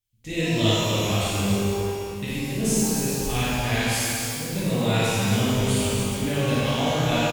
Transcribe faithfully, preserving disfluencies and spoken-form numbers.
Did love to watch them. If you listen to this podcast within the last month or so, you know that all our